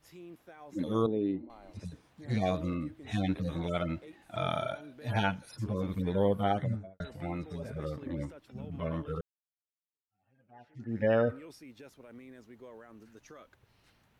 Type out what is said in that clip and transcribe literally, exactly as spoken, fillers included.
in early twenty ten, twenty eleven, uh, it had supposedly lower back and back ones with the, you know, bottom there. You'll see just what I mean as we go around the, the truck.